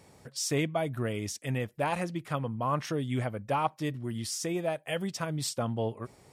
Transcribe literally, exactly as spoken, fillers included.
saved by grace. And if that has become a mantra you have adopted where you say that every time you stumble or